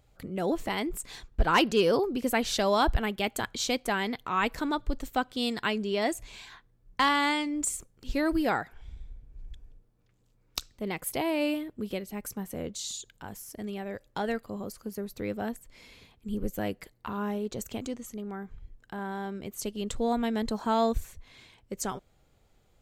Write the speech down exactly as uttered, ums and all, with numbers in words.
No offense, but I do, because I show up and I get do- shit done. I come up with the fucking ideas, and here we are. The next day, we get a text message, us and the other other co-host, because there was three of us, and he was like, I just can't do this anymore. Um, it's taking a toll on my mental health. It's not